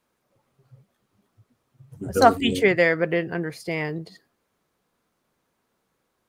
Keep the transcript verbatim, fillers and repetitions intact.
I saw a feature there, but I didn't understand.